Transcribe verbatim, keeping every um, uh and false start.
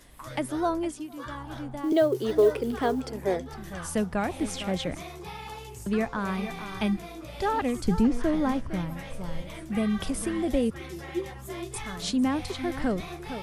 As long as you do that, do that, no evil can come to her. So guard this treasure of your eye, and daughter to do so likewise. Then kissing the baby, she mounted her coat